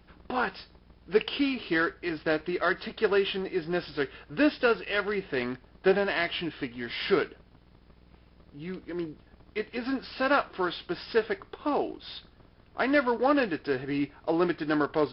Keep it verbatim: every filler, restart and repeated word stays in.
But the key here is that the articulation is necessary. This does everything that an action figure should. You, I mean, it isn't set up for a specific pose. I never wanted it to be a limited number of poses.